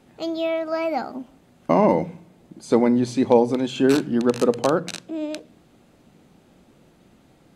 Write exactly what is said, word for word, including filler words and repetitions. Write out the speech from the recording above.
And you're little. Oh, so when you see holes in his shirt, you rip it apart? Mm.